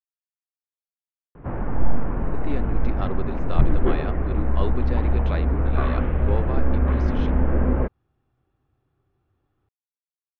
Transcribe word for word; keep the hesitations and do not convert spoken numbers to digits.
ആയിരത്തി അഞ്ഞൂറ്റി അറുപതിൽ സ്ഥാപിതമായ ഒരു ഔപചാരിക ട്രൈബ്യൂണലായ ഗോവ ഇൻക്വിസിഷൻ